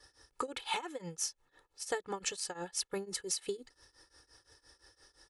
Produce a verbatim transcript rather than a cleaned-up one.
"Good heavens!" said Montresor, springing to his feet.